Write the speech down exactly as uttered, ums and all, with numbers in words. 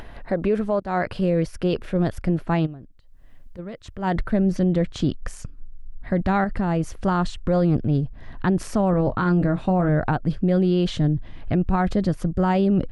Her beautiful dark hair escaped from its confinement. The rich blood crimsoned her cheeks. Her dark eyes flashed brilliantly, and sorrow, anger, horror at the humiliation imparted a sublime